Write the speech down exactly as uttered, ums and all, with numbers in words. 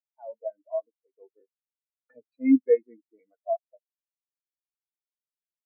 Taliban and August takeover has changed Beijing's game across countries.